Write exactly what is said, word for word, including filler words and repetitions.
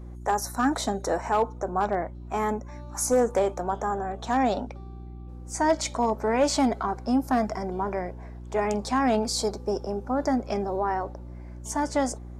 does function to help the mother and facilitate the maternal caring. Such cooperation of infant and mother during caring should be important in the wild, such as